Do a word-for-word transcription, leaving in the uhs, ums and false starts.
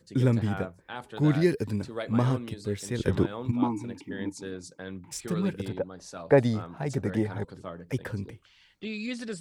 ꯂꯝꯕꯤꯗ ꯀꯨꯔꯤꯌꯔ ꯑꯗꯨꯅ ꯃꯍꯥꯛꯀꯤ ꯄꯥꯔꯁꯦꯜ ꯑꯗꯨ ꯃꯥꯡꯍꯟꯈꯤꯕ ꯀꯁꯇꯃꯔ ꯑꯗꯨꯗ ꯀꯔꯤ ꯍꯥꯏꯒꯗꯒꯦ ꯍꯥꯏꯕꯗꯨ ꯑꯩ ꯈꯪꯗꯦ꯫